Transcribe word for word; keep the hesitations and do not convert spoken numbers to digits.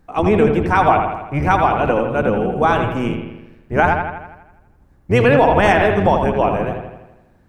เอางี้เดี๋ยวกินข้าวก่อนกินข้าวก่อนแล้วเดี๋ยวแล้วเดี๋ยวว่างอีกทีดีปะนี่ไม่ได้บอกแม่นะคุณบอกเธอก่อนเลยนะ